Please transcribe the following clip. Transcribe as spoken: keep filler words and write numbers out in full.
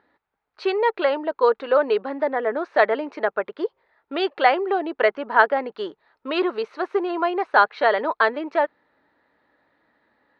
చిన్న క్లెయిమ్ల కోర్టులో నిబంధనలను సడలించినప్పటికీ, మీ క్లెయిమ్లోని ప్రతి భాగానికి మీరు విశ్వసనీయమైన సాక్ష్యాలను అందించాలి.